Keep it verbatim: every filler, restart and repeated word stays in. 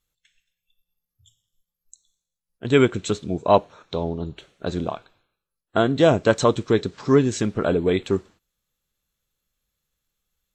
And here we could just move up, down, and as you like. And yeah, that's how to create a pretty simple elevator.